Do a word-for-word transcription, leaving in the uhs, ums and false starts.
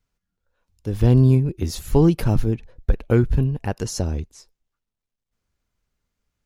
The venue is fully covered but open at the sides.